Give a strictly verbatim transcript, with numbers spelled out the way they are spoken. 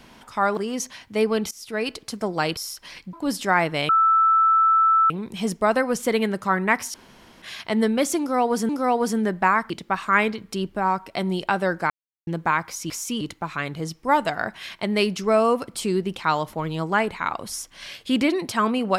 Carly's, they went straight to the lights. Dick was driving. His brother was sitting in the car next, and the missing girl was in, girl was in the back seat behind Deepak, and the other guy in the back seat behind his brother, and they drove to the California lighthouse. He didn't tell me what